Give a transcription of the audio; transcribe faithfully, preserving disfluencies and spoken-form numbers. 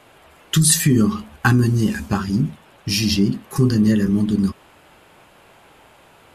Tous furent amenés à Paris, jugés, condamnés à la Mandona.